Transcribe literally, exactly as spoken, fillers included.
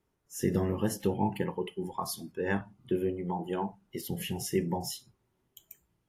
C'est dans le restaurant qu'elle retrouvera son père, devenu mendiant, et son fiancé Bansi.